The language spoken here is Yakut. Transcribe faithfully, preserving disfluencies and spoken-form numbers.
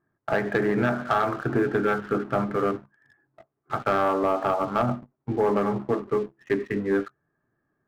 Айталина аан кытыытыгар сыстан туран атаалаатаҕына буоларын курдук сип синньигэс